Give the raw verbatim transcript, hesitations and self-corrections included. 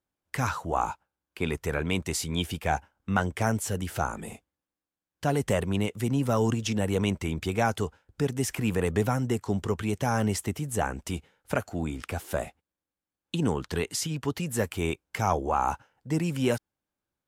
kahwa, che letteralmente significa mancanza di fame. Tale termine veniva originariamente impiegato per descrivere bevande con proprietà anestetizzanti, fra cui il caffè. Inoltre si ipotizza che kahwa derivi